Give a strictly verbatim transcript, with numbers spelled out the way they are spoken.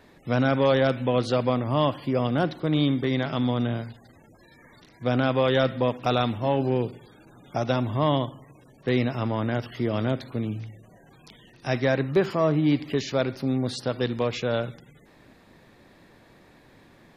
و نباید با زبانها خیانت کنیم بین امانت و نباید با قلمها و قدمها بین امانت خیانت کنیم. اگر بخواهید کشورتون مستقل باشد